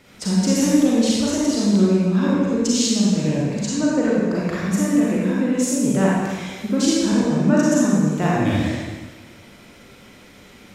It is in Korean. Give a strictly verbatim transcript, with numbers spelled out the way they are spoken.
전체 사용량의 십 퍼센트 정도인 하루 칠십만 배럴, 이렇게 천만 배럴 가까이 감산이라고 합의를 했습니다. 이것이 바로 얼마 전 상황입니다. 네.